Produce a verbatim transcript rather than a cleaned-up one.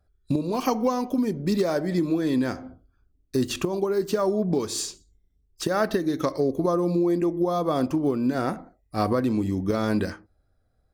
Mu mwaka gwa nkumi bbiri abiri mu ena ekitongole kya U B O S kyategeka okubala omuwendo gw'abantu bonna abali mu Uganda.